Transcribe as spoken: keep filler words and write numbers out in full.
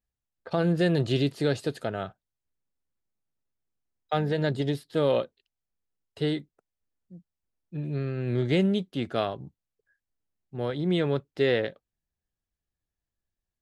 完全な自立が一つかな。完全な自立と、て、うん、無限にっていうか、もう意味を持って、